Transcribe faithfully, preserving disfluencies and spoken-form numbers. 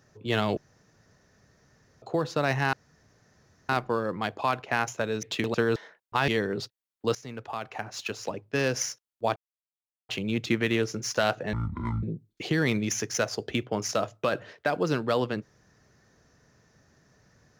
you know, course that I have or my podcast that is to listeners, I years listening to podcasts just like this, watching YouTube videos and stuff, and hearing these successful people and stuff. But that wasn't relevant